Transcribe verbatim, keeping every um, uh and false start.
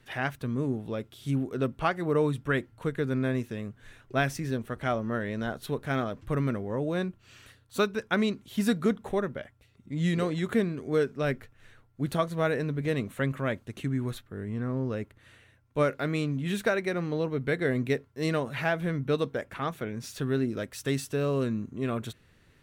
have to move. Like he, the pocket would always break quicker than anything last season for Kyler Murray, and that's what kind of like put him in a whirlwind. So th- I mean, he's a good quarterback. You know, you can with like we talked about it in the beginning. Frank Reich, the Q B whisperer. You know, like, but I mean, you just got to get him a little bit bigger and get you know have him build up that confidence to really like stay still and you know just